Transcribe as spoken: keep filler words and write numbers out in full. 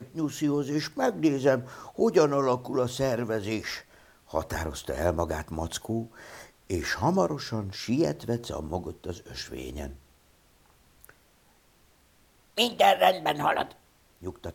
nyuszihoz, és megnézem, hogyan alakul a szervezés, határozta el magát Mackó, és hamarosan sietve cammogott az ösvényen. Minden rendben halad, nyugtatta